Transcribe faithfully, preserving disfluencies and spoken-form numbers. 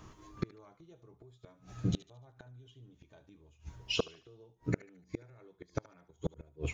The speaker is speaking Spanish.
Pero aquella propuesta llevaba cambios significativos, sobre todo renunciar a lo que estaban acostumbrados.